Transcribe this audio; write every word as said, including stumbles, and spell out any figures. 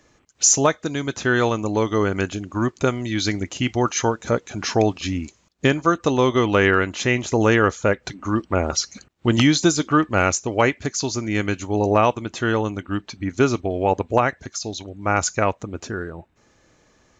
Select the new material in the logo image and group them using the keyboard shortcut control G. Invert the logo layer and change the layer effect to group mask. When used as a group mask, the white pixels in the image will allow the material in the group to be visible, while the black pixels will mask out the material.